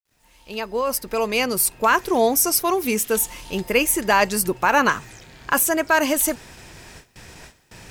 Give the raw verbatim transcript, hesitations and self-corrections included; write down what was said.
Em agosto, pelo menos quatro onças foram vistas em três cidades do Paraná. A Sanepar recebeu